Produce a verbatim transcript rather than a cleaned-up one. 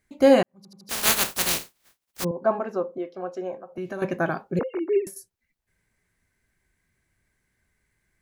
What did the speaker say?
て、そう、頑張るぞっていう気持ちになっていただけたら嬉しいです。